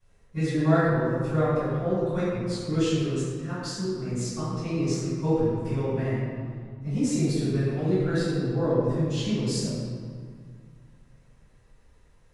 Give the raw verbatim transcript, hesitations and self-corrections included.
It is remarkable that throughout their whole acquaintance, Groshenka was absolutely and spontaneously open with the old man, and he seems to have been the only person in the world with whom she was so.